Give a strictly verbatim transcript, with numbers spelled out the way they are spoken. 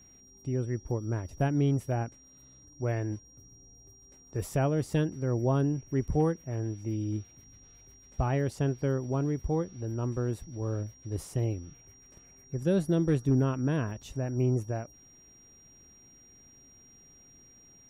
deals report match. That means that when the seller sent their one report and the buyer sent their one report, the numbers were the same. If those numbers do not match, that means that